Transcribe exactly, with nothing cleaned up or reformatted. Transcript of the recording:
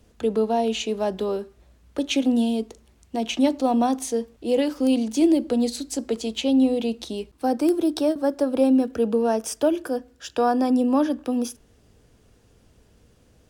прибывающей водой, почернеет, начнет ломаться, и рыхлые льдины понесутся по течению реки. Воды в реке в это время прибывает столько, что она не может поместиться.